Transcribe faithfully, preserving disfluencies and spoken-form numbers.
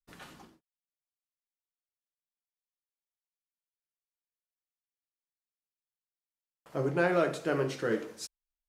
I would now like to demonstrate